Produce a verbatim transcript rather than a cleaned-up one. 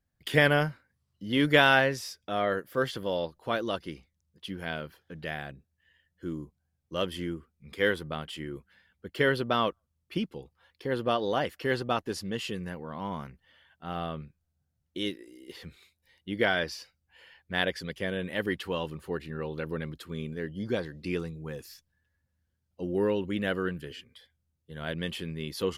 Kenna, you guys are, first of all, quite lucky that you have a dad who loves you and cares about you, but cares about people, cares about life, cares about this mission that we're on. Um, it, you guys, Maddox and McKenna, and every twelve and fourteen year old, everyone in between, there, you guys are dealing with a world we never envisioned. You know, I had mentioned the social